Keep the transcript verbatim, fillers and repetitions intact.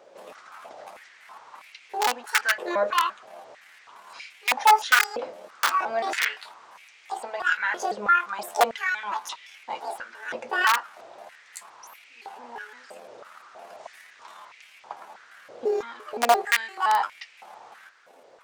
Maybe it's like more bad. I'm gonna see something that matches more of my skin tone, like something like that. I'm gonna put that